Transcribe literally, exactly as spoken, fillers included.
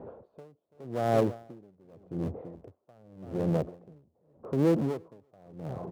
Search the Live Student Directory to find your next team. Create your profile now.